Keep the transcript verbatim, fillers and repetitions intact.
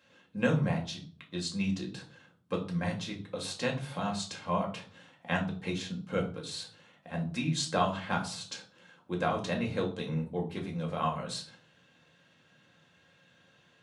No magic is needed, but the magic of steadfast heart and the patient purpose, and these thou hast, without any helping or giving of ours.